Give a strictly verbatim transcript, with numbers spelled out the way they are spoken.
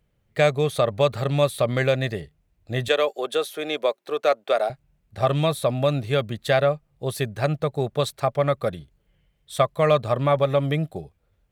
Chicago ସର୍ବଧର୍ମ ସମ୍ମିଳନୀରେ ନିଜର ଓଜସ୍ୱିନୀ ବକ୍ତୃତା ଦ୍ୱାରା ଧର୍ମ ସମ୍ବନ୍ଧୀୟ ବିଚାର ଓ ସିଦ୍ଧାନ୍ତକୁ ଉପସ୍ଥାପନ କରି ସକଳ ଧର୍ମାବଲମ୍ବୀଙ୍କୁ